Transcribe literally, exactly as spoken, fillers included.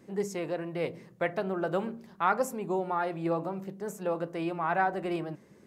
ചന്ദ്രശേഖറിൻ്റെ പെട്ടെന്നുള്ളതും ആകസ്മികവുമായ വിയോഗം ഫിറ്റ്നസ് ലോകത്തെയും ആരാധകരെയും